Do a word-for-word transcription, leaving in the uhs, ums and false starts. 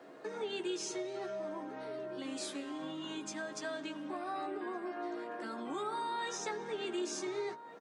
你的时候，泪水也悄悄地滑落。当我想你的时候。